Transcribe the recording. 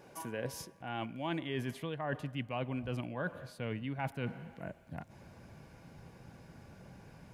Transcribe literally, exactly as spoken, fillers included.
to this. Um, one is it's really hard to debug when it doesn't work, so you have to... Uh,